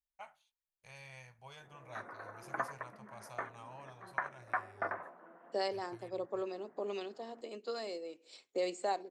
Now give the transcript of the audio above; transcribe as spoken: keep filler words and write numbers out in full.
Eh, voy entre un rato. A veces que ese rato pasa una hora, dos horas y Te y estoy adelanta, pero por lo libre. menos por lo menos estás atento de de de avisarle.